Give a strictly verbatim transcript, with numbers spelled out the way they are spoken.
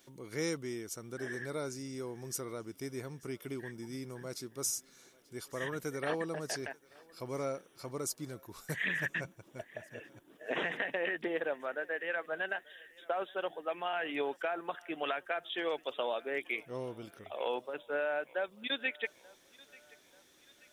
غیب سندرې د نه راځي او موږ سره رابطې دې هم پرې کړي غوندې دي. نو ما چې بس د خپرونې ته دې راولم چې خبره خبره سپینه کو. ډېره مننه ډېره مننه. تاسو سره خو زما یو کال مخکې ملاقات شوی په ثوابه کې. او بالکل. او بس د میوزیک